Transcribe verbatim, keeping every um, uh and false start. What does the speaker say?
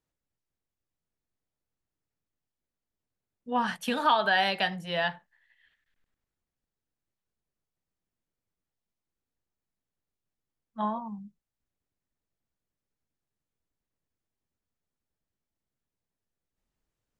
哇，挺好的哎，感觉。哦，